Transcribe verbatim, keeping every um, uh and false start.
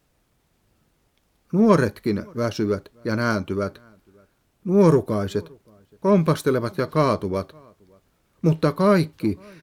Nuoretkin väsyvät ja nääntyvät. Nuorukaiset kompastelevat ja kaatuvat. Mutta kaikki,